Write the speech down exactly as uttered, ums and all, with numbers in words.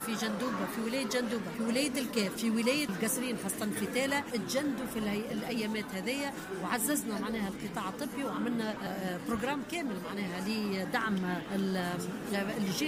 في جندوبة، في ولاية جندوبة، في ولاية الكاف، في ولاية قصرين خاصة في تالة، تجندوا في الأيامات هذية وعززنا معناها القطاع الطبي وعملنا بروجرام كامل معناها لدعم الجهة